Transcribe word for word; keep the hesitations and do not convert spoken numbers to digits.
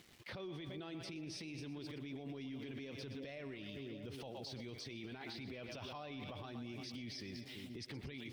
COVID nineteen season was going to be one where you were going to be able to bury the faults of your team and actually be able to hide behind the excuses is completely